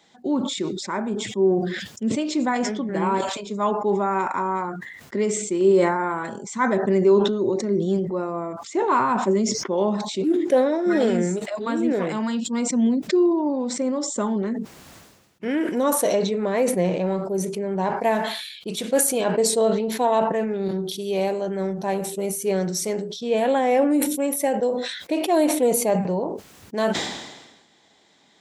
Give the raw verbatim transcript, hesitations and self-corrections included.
útil, sabe? Tipo, incentivar a estudar, uhum. incentivar o povo a, a crescer, a, sabe? Aprender outro, outra língua, sei lá, fazer um esporte. Então, mas é uma, é uma influência muito sem noção, né? Hum, nossa, é demais, né? É uma coisa que não dá pra... E, tipo assim, a pessoa vir falar pra mim que ela não tá influenciando, sendo que ela é um influenciador. O que que é um influenciador? Nada